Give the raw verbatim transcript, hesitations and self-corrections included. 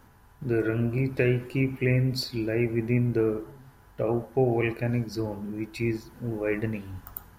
The Rangitaiki Plains lie within the Taupo Volcanic Zone, which is widening.